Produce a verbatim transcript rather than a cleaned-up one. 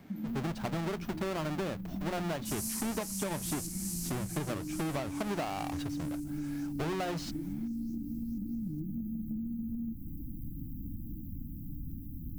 모두 자전거로 출퇴근을 하는데 포근한 날씨에 추위 걱정 없이 지금 회사로 출발합니다 하셨습니다. 오늘 날씨